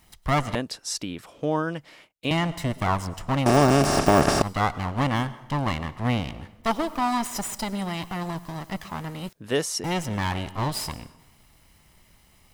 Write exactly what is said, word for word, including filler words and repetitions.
President Steve Horn, and two thousand twenty-one Sparks Soldotna winner Delana Green. The whole goal is to stimulate our local economy. This is Maddie Olson.